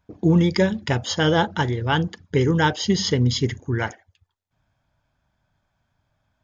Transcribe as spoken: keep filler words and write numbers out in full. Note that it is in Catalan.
Única capçada a llevant per un absis semicircular.